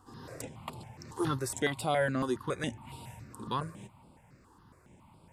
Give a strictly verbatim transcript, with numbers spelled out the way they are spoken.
We have the spare tire and all the equipment at the bottom.